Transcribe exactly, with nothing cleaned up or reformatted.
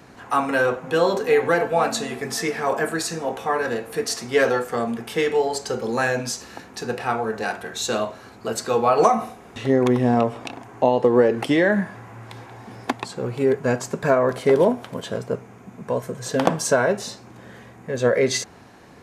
I'm going to build a red one so you can see how every single part of it fits together, from the cables to the lens to the power adapter. So let's go right along. Here we have all the red gear. So here, that's the power cable, which has the both of the same sides. Here's our H D.